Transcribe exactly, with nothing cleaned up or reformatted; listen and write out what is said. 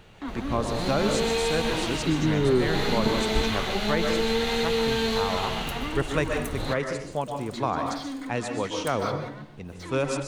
because of those surfaces of transparent bodies which have the greatest attracting power, reflecting the greatest quantity of light, as was shown in the first